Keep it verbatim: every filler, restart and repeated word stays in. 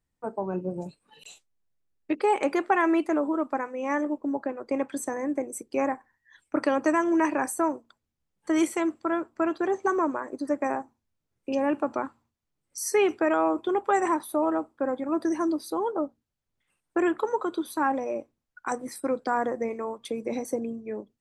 con el bebé. Es que, es que para mí, te lo juro, para mí es algo como que no tiene precedente ni siquiera, porque no te dan una razón. Te dicen, pero, pero tú eres la mamá y tú te quedas, y él el papá. Sí, pero tú no puedes dejar solo, pero yo no lo estoy dejando solo. Pero ¿cómo que tú sales a disfrutar de noche y dejas ese niño